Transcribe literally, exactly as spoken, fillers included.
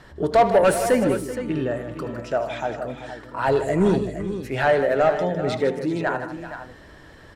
وطبعوا السيء إلا إنكم بتلاقوا حالكم علقانين في هاي العلاقة ومش قادرين على